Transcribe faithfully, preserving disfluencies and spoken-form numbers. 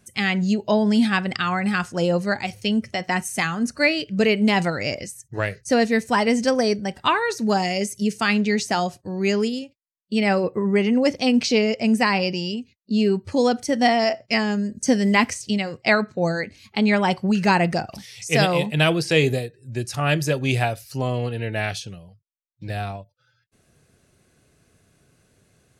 and you only have an hour and a half layover, I think that that sounds great, but it never is. Right. So if your flight is delayed like ours was, you find yourself really, you know, ridden with anxious anxiety. You pull up to the um to the next, you know, airport and you're like, we gotta go. So and, and I would say that the times that we have flown international now,